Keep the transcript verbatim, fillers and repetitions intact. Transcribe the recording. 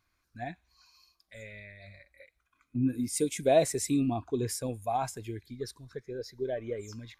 né? É, e se eu tivesse assim uma coleção vasta de orquídeas, com certeza seguraria aí uma de